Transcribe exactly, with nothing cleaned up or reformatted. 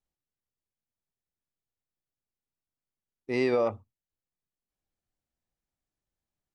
ايه بقى؟